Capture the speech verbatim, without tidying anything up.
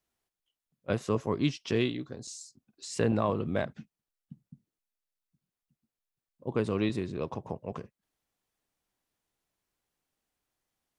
Right, so for each j, you can send out the map. Okay, so this is a Cocoon. Okay.